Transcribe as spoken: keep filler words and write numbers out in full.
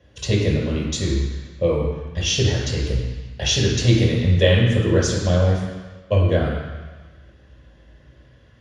taken the money too. Oh, I should have taken it. I should have taken it, and then for the rest of my life, oh God,